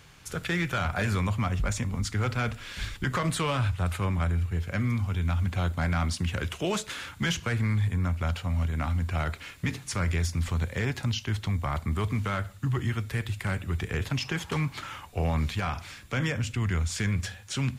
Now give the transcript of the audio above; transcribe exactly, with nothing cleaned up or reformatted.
Ist der Pegel da? Also nochmal, ich weiß nicht, ob man uns gehört hat. Willkommen zur Plattform Radio Free F M. Heute Nachmittag, mein Name ist Michael Trost. Und wir sprechen in der Plattform heute Nachmittag mit zwei Gästen von der Elternstiftung Baden-Württemberg über ihre Tätigkeit, über die Elternstiftung. Und ja, bei mir im Studio sind zum